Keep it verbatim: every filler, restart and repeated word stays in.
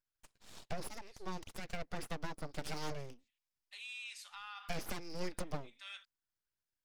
Pode falar isso não, porque tem aquela parte da boca que já olha. Isso, ah, é muito bom. Então eu